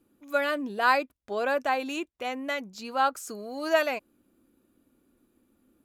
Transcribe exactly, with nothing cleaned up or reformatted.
वेळान लायट परत आयली तेन्ना जिवाक सू जालें.